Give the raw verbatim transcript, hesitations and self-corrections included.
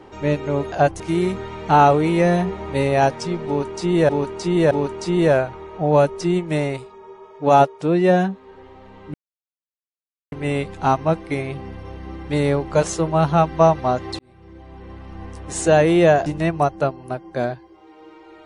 menukatki awiya me aci bucia bucia bucia wati me watuya me amake me ukasuma hamba mati saya dine matam naka